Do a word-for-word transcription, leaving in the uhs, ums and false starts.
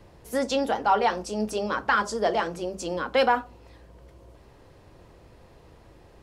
资金转到亮晶晶嘛，大只的亮晶晶啊，对吧？